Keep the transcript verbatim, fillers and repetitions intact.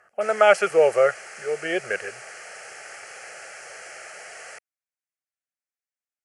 When the Mass is over, you'll be admitted.